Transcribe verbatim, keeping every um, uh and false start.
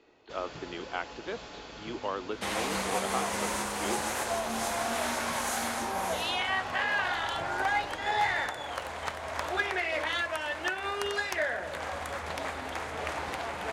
of The New Activist. You are listening or about to listen to... Yeah, right there! We may have a new leader!